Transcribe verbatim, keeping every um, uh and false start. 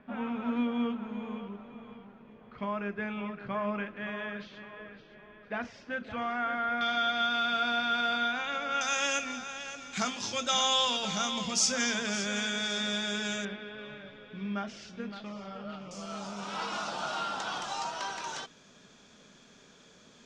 کار دل کار عشق دست تو هم خدا هم حسین مست تو